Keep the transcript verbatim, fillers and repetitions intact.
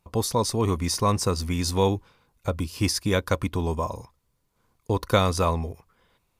poslal svojho vyslanca s výzvou, aby Chiskija kapituloval. Odkázal mu: